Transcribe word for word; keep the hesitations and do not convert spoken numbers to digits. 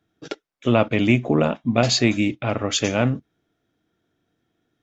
La pel·lícula va seguir arrossegant